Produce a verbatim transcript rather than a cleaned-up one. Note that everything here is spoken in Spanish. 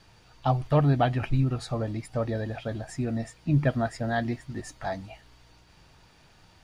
Autor de varios libros sobre la historia de las relaciones internacionales de España.